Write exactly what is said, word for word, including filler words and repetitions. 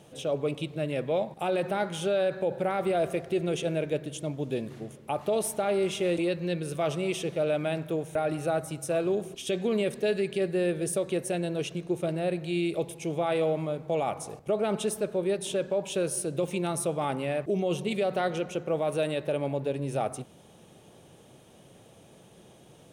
czy o błękitne niebo, ale także poprawia efektywność energetyczną budynków. A to staje się jednym z ważniejszych elementów realizacji celów, szczególnie wtedy, kiedy wysokie ceny nośników energii odczuwają Polacy. Program Czyste Powietrze poprzez dofinansowanie umożliwia także przeprowadzenie termomodernizacji.